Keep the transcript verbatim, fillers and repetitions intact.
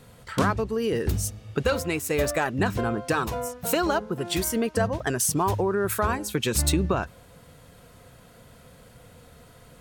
Probably is. But those naysayers got nothing on McDonald's. Fill up with a Juicy McDouble and a small order of fries for just two bucks.